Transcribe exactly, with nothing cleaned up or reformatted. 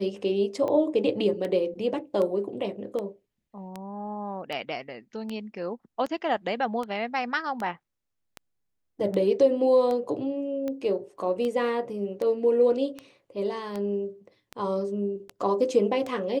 cái cái chỗ, cái địa điểm mà để đi bắt tàu ấy cũng đẹp nữa cơ. Ồ, để để để tôi nghiên cứu. Ô thế cái đợt đấy bà mua vé máy bay mắc không bà? Đợt đấy tôi mua cũng kiểu có visa thì tôi mua luôn ý. Thế là ờ, có cái chuyến bay thẳng ấy.